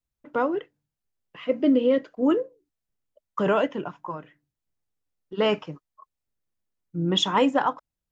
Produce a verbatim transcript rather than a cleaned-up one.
باور بحب ان هي تكون قراءة الافكار، لكن مش عايزة